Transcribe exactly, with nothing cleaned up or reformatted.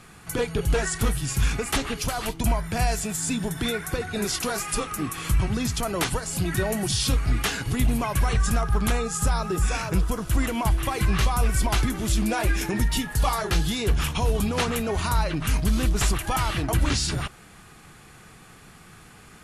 Bake the best cookies. Let's take a travel through my past and see where being fake and the stress took me. Police trying to arrest me, they almost shook me. Read me my rights and I remain silent. And for the freedom I fight and violence, my peoples unite. And we keep firing, yeah. Hold on, ain't no hiding. We live and surviving. I wish